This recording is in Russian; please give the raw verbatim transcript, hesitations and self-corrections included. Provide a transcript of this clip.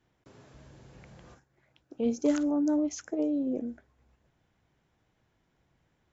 я сделала новый скрин